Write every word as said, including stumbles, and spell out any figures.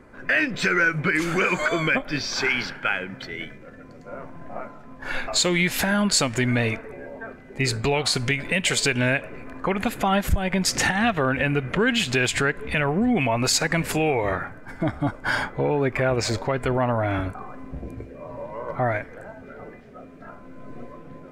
Enter and be welcome at the sea's bounty. So you found something, mate. These blokes would be interested in it. Go to the Five Flagons Tavern in the Bridge District in a room on the second floor. Holy cow, this is quite the runaround. Alright.